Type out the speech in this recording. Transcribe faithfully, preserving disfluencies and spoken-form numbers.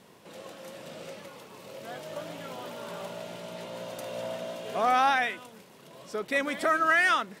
All right, so can we turn around?